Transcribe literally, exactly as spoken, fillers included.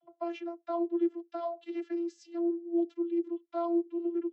a página tal do livro tal que referencia um outro livro tal do número